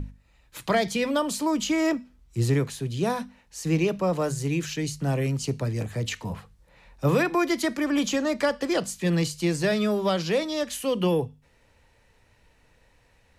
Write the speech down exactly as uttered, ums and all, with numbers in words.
В противном случае, изрек судья, свирепо воззрившись на Ренти поверх очков, вы будете привлечены к ответственности за неуважение к суду.